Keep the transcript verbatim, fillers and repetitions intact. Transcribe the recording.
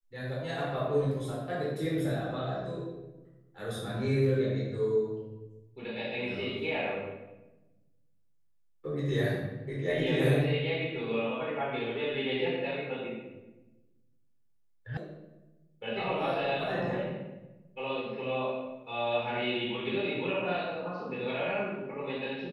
dianggapnya apapun yang perusahaan kan kecil misalnya apa itu harus manggil kayak gitu. Udah kayak teknisi Gitu. IKEA dong. Oh gitu ya. Kayak Iya, gitu ya. teknisi IKEA gitu. Kalau apa-apa dipanggil. Dia beli gadget, saya ikut gitu. Berarti kalau Apa masa apa apa aja. namanya? Kalau kalau eh, hari libur gitu, libur apa tetap masuk gitu? Kadang-kadang kan perlu maintenance